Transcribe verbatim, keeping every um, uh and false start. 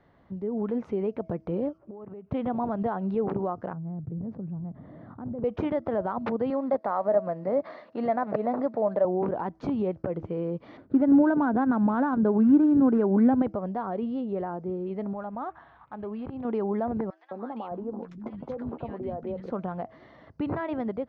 வந்து உடல் சிதைக்கப்பட்டு ஒரு வெற்றிடமாக வந்து அங்கேயே உருவாக்குறாங்க அப்படின்னு சொல்கிறாங்க. அந்த வெற்றிடத்தில் தான் புதையுண்ட தாவரம் வந்து இல்லைன்னா விலங்கு போன்ற ஒரு அச்சு ஏற்படுது. இதன் மூலமாக தான் நம்மளால் அந்த உயிரினுடைய உள்ளமைப்பை வந்து அறிய இயலாது. இதன் மூலமாக அந்த உயிரினுடைய உள்ளமைப்பை வந்து நம்ம அறிய தெரிஞ்சுக்க முடியாது அப்படின்னு சொல்கிறாங்க. பின்னாடி வந்துட்டு